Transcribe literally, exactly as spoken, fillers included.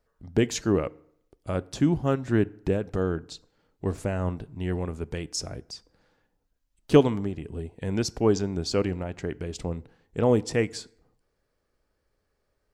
Big screw up. Uh, two hundred dead birds were found near one of the bait sites. Killed them immediately. And this poison, the sodium nitrate-based one, it only takes